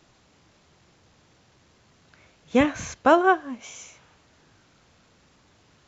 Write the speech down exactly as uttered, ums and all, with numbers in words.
я спалась